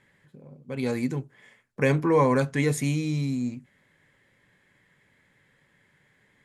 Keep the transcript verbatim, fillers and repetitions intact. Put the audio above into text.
O sea, variadito. Por ejemplo, ahora estoy así